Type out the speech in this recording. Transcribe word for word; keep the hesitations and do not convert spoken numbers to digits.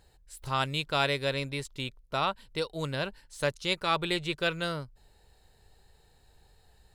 स्थानी कारीगरें दी सटीकता ते हुनर सच्चैं काबले-जिकर न।